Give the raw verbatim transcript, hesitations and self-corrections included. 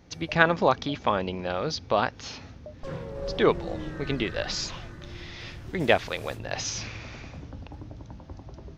To be kind of lucky finding those, but it's doable. We can do this. We can definitely win this.